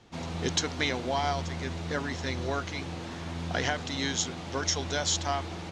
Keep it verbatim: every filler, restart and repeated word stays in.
It took me a while to get everything working. I have to use virtual desktop